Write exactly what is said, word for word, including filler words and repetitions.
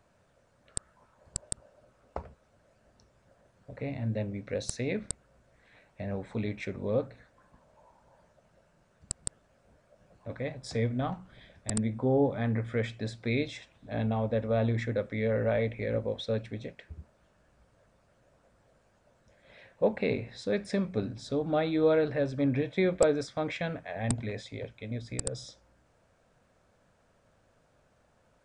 Okay, and then we press save, and hopefully it should work. Okay, it's saved now, and we go and refresh this page, and now that value should appear right here above search widget. Okay, so it's simple. So my U R L has been retrieved by this function and placed here. Can you see this?